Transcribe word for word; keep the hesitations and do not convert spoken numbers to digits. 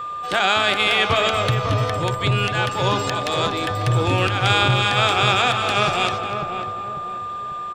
साहेब गोविंद पोखरी कोणा